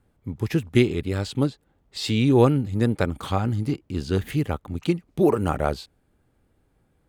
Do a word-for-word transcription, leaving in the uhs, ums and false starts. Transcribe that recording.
بہٕ چھس بے ایریاہس منٛز سی ای او ہن ہٕنٛدین تنخواہن ہٕنٛد اضٲفی رقمہٕ كِنہِ پوٗرٕ ناراض ۔